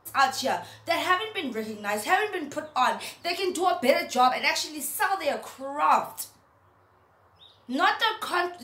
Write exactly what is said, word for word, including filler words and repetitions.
out here that haven't been recognized, haven't been put on, they can do a better job and actually sell their craft. Not the con